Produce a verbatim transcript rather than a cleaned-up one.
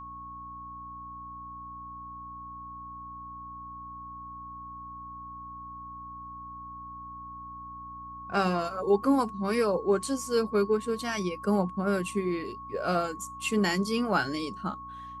呃，我跟我朋友，我这次回国休假也跟我朋友去，呃，去南京玩了一趟。